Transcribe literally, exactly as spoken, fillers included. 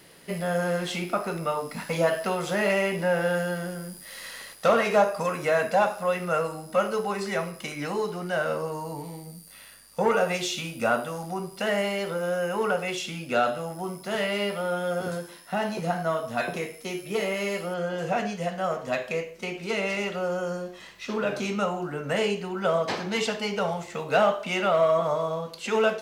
Je sais pas comment gaya to gêne. Tolega colia da proimo, pardo bois liam che io dono. O la vescigado bunter, o la vescigado bunter. Hanid hanod hakete bière, hanid hanod hakete bière. Choula qui maule, meidoulotte, méchaté dans choga pirate.